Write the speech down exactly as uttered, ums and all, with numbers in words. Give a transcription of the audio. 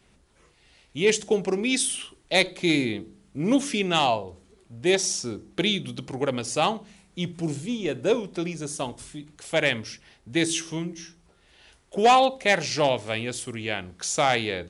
E este compromisso é que, no final desse período de programação e por via da utilização que faremos desses fundos, qualquer jovem açoriano que saia